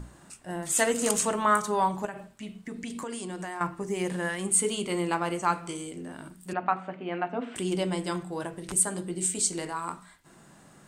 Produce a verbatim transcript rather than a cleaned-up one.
Uh, se avete un formato ancora più, più piccolino da poter inserire nella varietà del, della pasta che gli andate a offrire, meglio ancora, perché essendo più difficile da